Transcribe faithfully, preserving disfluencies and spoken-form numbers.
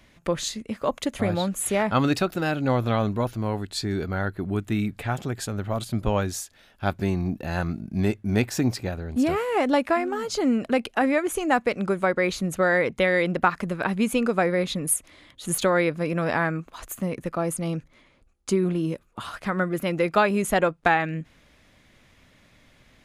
But up to three right. months, yeah. And when they took them out of Northern Ireland, brought them over to America, would the Catholics and the Protestant boys have been um, mi- mixing together and stuff? Yeah, like I imagine, like, have you ever seen that bit in Good Vibrations where they're in the back of the, have you seen Good Vibrations? It's the story of, you know, um, what's the, the guy's name? Dooley, oh, I can't remember his name, the guy who set up... Um,